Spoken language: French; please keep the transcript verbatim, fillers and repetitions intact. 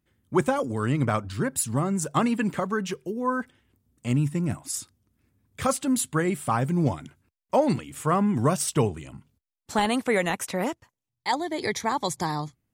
without worrying about drips, runs, uneven coverage, or anything else. Custom Spray five in one. Only from Rust-Oleum. Planning for your next trip? Elevate your travel style